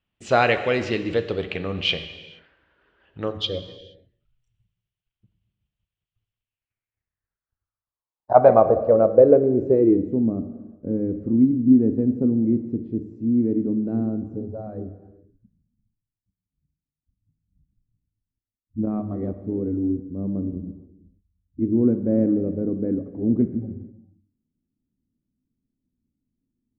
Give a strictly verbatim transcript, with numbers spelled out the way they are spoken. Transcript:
Pensare a quale sia il difetto perché non c'è. Non c'è. Vabbè, ma perché è una bella miniserie, insomma, eh, fruibile, senza lunghezze eccessive, ridondanze, sai. No, ma che attore lui, mamma mia. Il ruolo è bello, è davvero bello. Comunque il più...